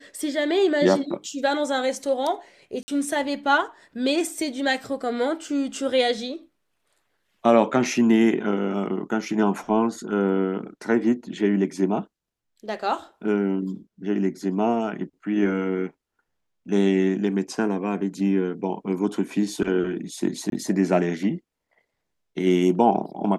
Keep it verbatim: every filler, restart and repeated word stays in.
Si jamais, Il y a imagine, pas. tu vas dans un restaurant et tu ne savais pas, mais c'est du maquereau, comment tu, tu réagis? Alors, quand je suis né, euh, quand je suis né en France, euh, très vite, j'ai eu l'eczéma. D'accord? Euh, j'ai eu l'eczéma et puis euh, les, les médecins là-bas avaient dit, euh, bon, euh, votre fils, euh, c'est c'est- c'est des allergies. Et bon, on m'a